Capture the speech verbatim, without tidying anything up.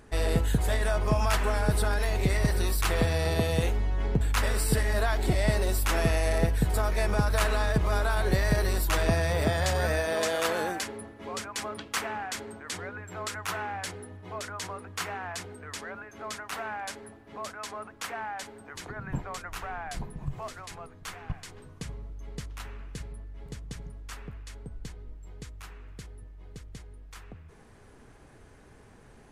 Stayed up on my grind trying to get this cake. It's shit I can't explain. Talking about that life, but I live this way. For the mother guys, the real is on the rise. For the mother guys, the real is on the rise. For the mother guys, the real is on the rise. For the mother guys.